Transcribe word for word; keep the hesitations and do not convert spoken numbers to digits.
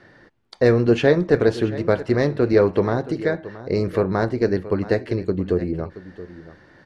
È un docente presso il Dipartimento di Automatica e Informatica del Politecnico di Torino.